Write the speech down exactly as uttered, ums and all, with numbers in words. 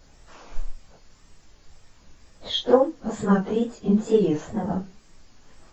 Что посмотреть интересного?